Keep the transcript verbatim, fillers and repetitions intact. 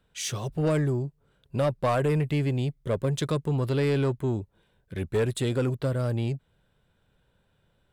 shop వాళ్ళు నా పాడైన టీవీని ప్రపంచ కప్ మొదలయ్యేలోపు రిపేర్ చేయగలుగుతారా అని